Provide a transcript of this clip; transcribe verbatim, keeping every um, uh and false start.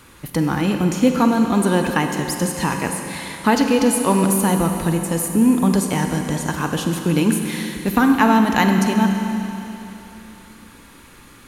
elften Mai und hier kommen unsere drei Tipps des Tages. Heute geht es um Cyborg-Polizisten und das Erbe des arabischen Frühlings. Wir fangen aber mit einem Thema